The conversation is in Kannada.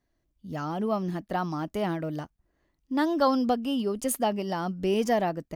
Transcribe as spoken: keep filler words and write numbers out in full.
ಯಾರೂ ಅವ್ನ್ ಹತ್ರ ಮಾತೇ ಆಡೋಲ್ಲ. ನಂಗ್ ಅವ್ನ್ ಬಗ್ಗೆ ಯೋಚಿಸ್ದಾಗೆಲ್ಲ ಬೇಜಾರಾಗತ್ತೆ.